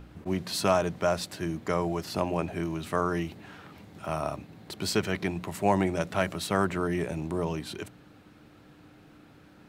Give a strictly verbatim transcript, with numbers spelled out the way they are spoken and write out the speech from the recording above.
We decided best to go with someone who was very uh, specific in performing that type of surgery, and really, if